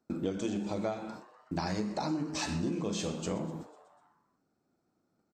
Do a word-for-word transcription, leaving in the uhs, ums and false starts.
열두 지파가 나의 땅을 받는 것이었죠.